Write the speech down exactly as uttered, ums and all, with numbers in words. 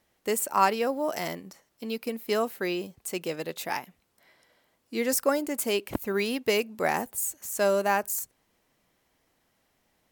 This audio will end, and you can feel free to give it a try. You're just going to take three big breaths, so that's